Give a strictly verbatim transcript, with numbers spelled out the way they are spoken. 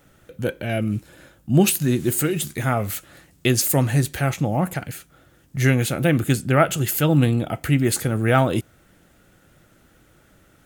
that um, most of the, the footage that they have is from his personal archive during a certain time, because they're actually filming a previous kind of reality